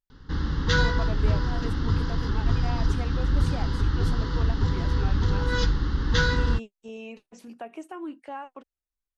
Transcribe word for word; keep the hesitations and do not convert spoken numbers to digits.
No, para el Día de Madres como que también haría así algo especial, ¿sí? No solo con la comida, sino algo más. Y, y resulta que está muy caro